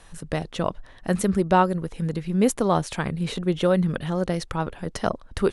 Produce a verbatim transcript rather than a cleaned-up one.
it was a bad job, and simply bargained with him that if he missed the last train, he should rejoin him at Halliday's private hotel, to which